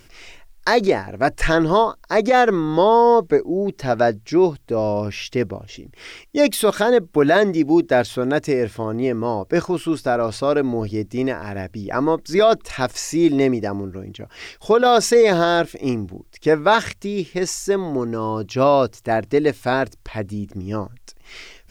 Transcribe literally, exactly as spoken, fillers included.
اگر و تنها اگر ما به او توجه داشته باشیم. یک سخن بلندی بود در سنت عرفانی ما، به خصوص در آثار محی الدین عربی، اما زیاد تفصیل نمیدم اون رو اینجا. خلاصه حرف این بود که وقتی حس مناجات در دل فرد پدید میاد،